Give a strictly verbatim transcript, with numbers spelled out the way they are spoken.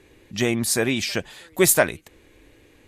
James Risch. Questa lettera